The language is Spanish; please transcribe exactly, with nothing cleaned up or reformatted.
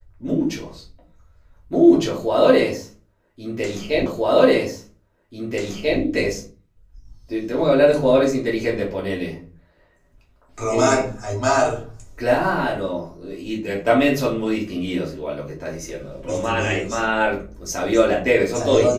Muchos. Muchos jugadores inteligentes. Jugadores inteligentes. Tenemos que hablar de jugadores inteligentes, ponele. Román, eh, Aimar. Claro. Y también son muy distinguidos igual lo que estás diciendo. Román, Aimar, Saviola, Tevez, son todos